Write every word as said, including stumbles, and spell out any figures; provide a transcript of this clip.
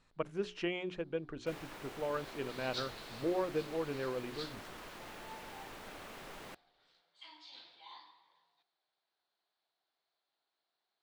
But this change had been presented to Florence in a manner more than ordinarily burdensome.